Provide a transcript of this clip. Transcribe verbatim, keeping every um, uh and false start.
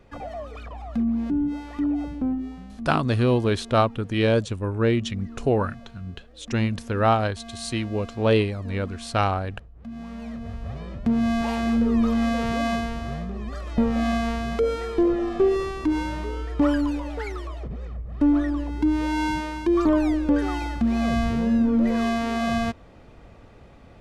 Down the hill they stopped at the edge of a raging torrent and strained their eyes to see what lay on the other side.